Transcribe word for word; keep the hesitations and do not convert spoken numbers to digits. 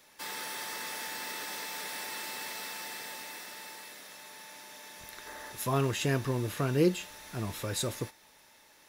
The final shampoo on the front edge, and I'll face off the